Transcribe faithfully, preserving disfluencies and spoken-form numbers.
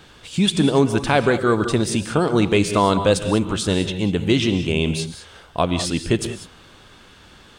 Houston owns the tiebreaker over Tennessee currently based on best win percentage in division games. Obviously, Pittsburgh.